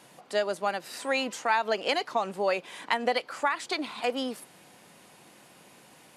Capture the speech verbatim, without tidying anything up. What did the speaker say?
It was one of three traveling in a convoy and that it crashed in heavy